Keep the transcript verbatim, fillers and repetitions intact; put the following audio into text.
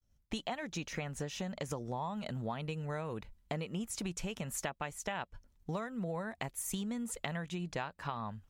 The energy transition is a long and winding road, and it needs to be taken step by step. Learn more at Siemens Energy dot com.